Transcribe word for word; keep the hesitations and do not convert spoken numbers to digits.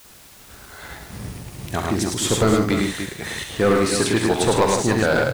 Nějakým způsobem bych chtěl vysvětlit, o co vlastně jde.